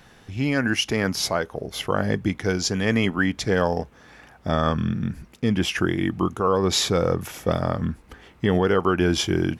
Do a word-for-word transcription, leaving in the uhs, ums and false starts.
He understands cycles, right? Because in any retail um, industry, regardless of um, you know whatever it is you,